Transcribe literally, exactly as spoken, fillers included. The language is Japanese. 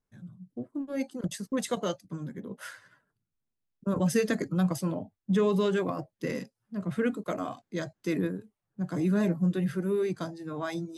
あの、甲府の駅のすごい近くだったと思うんだけど、忘れたけど、なんかその醸造所があって、なんか古くからやってる、なんかいわゆる本当に古い感じのワイン